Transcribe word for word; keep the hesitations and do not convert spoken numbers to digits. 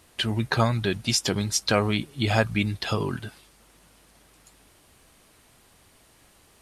to recount the disturbing story he had been told.